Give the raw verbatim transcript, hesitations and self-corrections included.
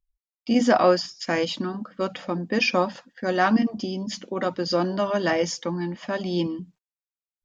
Diese Auszeichnung wird vom Bischof für langen Dienst oder besondere Leistungen verliehen.